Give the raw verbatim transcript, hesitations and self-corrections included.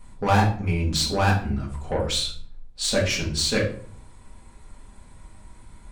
Lat means Latin, of course. Section six.